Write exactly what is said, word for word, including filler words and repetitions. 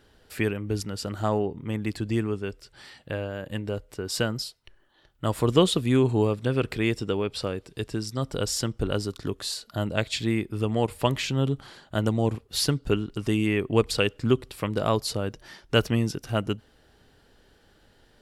fear in business and how mainly to deal with it uh, in that uh, sense. Now, for those of you who have never created a website, it is not as simple as it looks. And actually, the more functional and the more simple the website looked from the outside, that means it had the